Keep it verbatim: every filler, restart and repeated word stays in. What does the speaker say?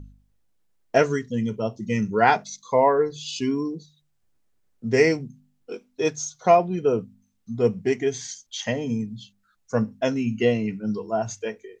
everything about the game. Wraps, cars, shoes. They it's probably the the biggest change from any game in the last decade.